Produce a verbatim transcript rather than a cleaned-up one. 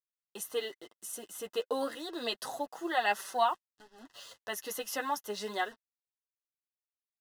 Et c'était, c'était horrible, mais trop cool à la fois. Mm-hmm. Parce que sexuellement, c'était génial.